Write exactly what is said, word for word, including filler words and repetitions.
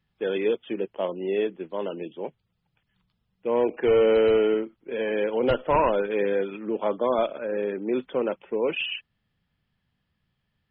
extérieur sur les palmiers devant la maison. Donc, euh, euh, on attend, euh, l'ouragan euh, Milton approche.